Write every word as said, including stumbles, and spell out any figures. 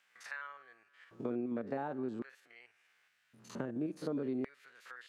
town, and when my dad was with me, I'd meet somebody new for the first